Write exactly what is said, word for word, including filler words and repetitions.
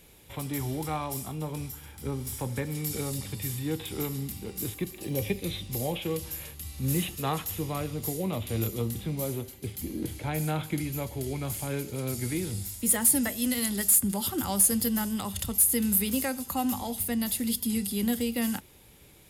von DEHOGA und anderen äh, Verbänden äh, kritisiert. Ähm, es gibt in der Fitnessbranche nicht nachzuweisende Corona-Fälle, äh, beziehungsweise es ist kein nachgewiesener Corona-Fall äh, gewesen. Wie sah es denn bei Ihnen in den letzten Wochen aus? Sind denn dann auch trotzdem weniger gekommen, auch wenn natürlich die Hygieneregeln